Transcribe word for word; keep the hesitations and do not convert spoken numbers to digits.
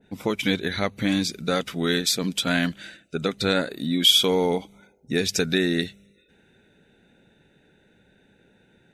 Unfortunately, it happens that way sometimes. The doctor you saw yesterday